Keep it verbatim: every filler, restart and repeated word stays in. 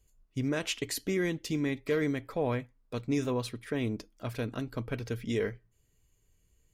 He matched experienced teammate Garry McCoy, but neither was retained after an uncompetitive year.